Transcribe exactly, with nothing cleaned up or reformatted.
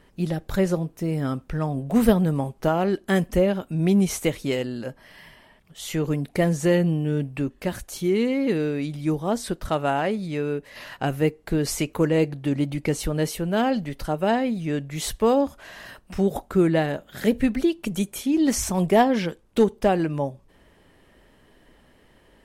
Il a présenté un plan gouvernemental interministériel. Sur une quinzaine de quartiers, euh, il y aura ce travail euh, avec ses collègues de l'éducation nationale, du travail, euh, du sport, pour que la République, dit-il, s'engage totalement.